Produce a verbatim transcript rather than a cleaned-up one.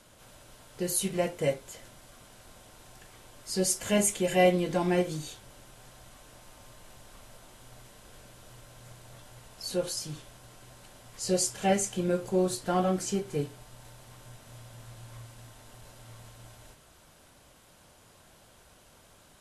dessus de la tête. Ce stress qui règne dans ma vie. Sourcils. Ce stress qui me cause tant d'anxiété.